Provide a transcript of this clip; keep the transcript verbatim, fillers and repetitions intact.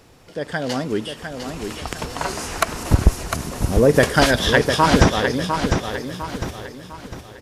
That kind of language. That kind of language. I like that kind of hypothesizing.